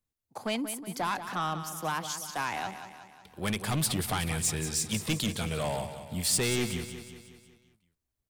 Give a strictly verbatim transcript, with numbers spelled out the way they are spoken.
Quince.com slash style. When it comes to your finances, you think you've done it all. You've saved, you've